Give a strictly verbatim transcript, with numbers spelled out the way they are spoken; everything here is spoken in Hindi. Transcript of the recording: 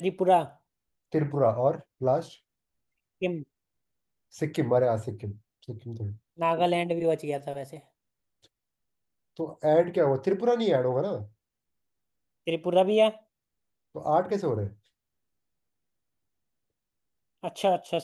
त्रिपुरा त्रिपुरा और लास्ट सिक्किम सिक्किम। अरे हाँ सिक्किम, सिक्किम तो नागालैंड भी बच गया था वैसे। तो ऐड क्या हुआ? त्रिपुरा नहीं ऐड होगा ना? त्रिपुरा भी है। तो आठ कैसे हो रहे हैं? अच्छा अच्छा